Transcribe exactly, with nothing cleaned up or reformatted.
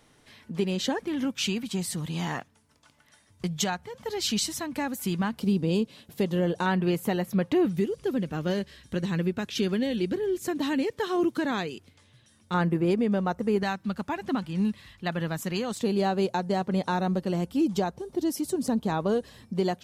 දිනේෂා තිල්රුක්ෂී විජේසූරිය. ජාත්‍යන්තර ශිෂ්‍ය සංඛ්‍යාව සීමා කිරීමේ ෆෙඩරල් ආණ්ඩුවේ සැලැස්මට විරුද්ධ වන බව ප්‍රධාන විපක්ෂය වන ලිබරල් සන්ධානය තහවුරු කරයි. ආණ්ඩුවේ මෙම මතභේදාත්මක පනත මගින් ලබන වසරේ ඔස්ට්‍රේලියාවේ අධ්‍යාපනය ආරම්භ කළ හැකි ජාත්‍යන්තර සිසුන් සංඛ්‍යාව දෙලක්ෂ